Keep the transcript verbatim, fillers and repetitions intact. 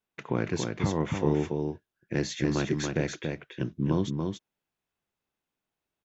quite as quite powerful as you as might you expect, expect, and most most